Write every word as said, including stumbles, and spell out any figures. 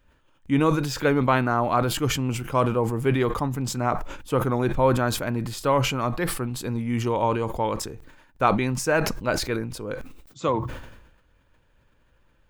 You know the disclaimer by now. Our discussion was recorded over a video conferencing app, so I can only apologise for any distortion or difference in the usual audio quality. That being said, let's get into it. So,